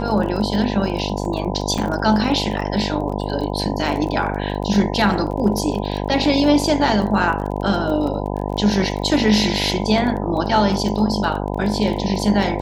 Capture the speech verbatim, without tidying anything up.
因为我留学的时候也是几年之前了，刚开始来的时候我觉得存在一点就是这样的顾忌，但是因为现在的话呃就是确实是时间磨掉了一些东西吧，而且就是现在